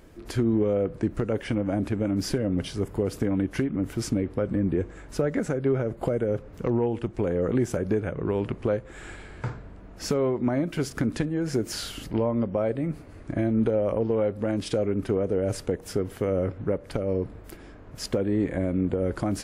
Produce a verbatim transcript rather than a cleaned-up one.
to uh, the production of antivenom serum, which is, of course, the only treatment for snakebite in India. So I guess I do have quite a, a role to play, or at least I did have a role to play. So my interest continues. It's long abiding. And uh, although I've branched out into other aspects of uh, reptile study and uh, conservation,